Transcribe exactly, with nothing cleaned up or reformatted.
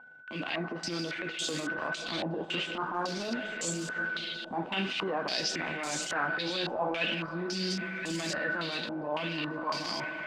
und eigentlich nur eine Viertelstunde braucht. Also ist es nach Hause und man kann viel erreichen, aber klar, wir wohnen jetzt auch weit im Süden und meine Eltern weit im Norden und die brauchen auch